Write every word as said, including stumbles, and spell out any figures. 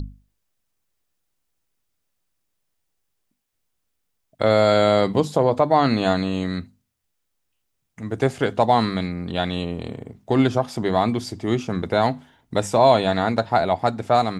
أه بص، هو طبعا يعني بتفرق طبعا من يعني كل شخص بيبقى عنده السيتويشن بتاعه. بس اه يعني عندك حق، لو حد فعلا